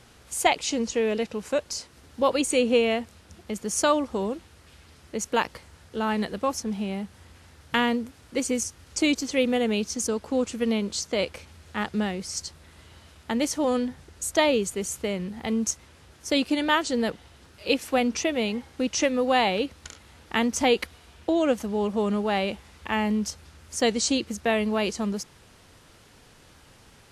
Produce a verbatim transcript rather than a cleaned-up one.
section through a little foot. What we see here is the sole horn, this black line at the bottom here, and this is two to three millimetres or quarter of an inch thick at most. And this horn stays this thin, and so you can imagine that if when trimming we trim away and take all of the wall horn away, and so the sheep is bearing weight on the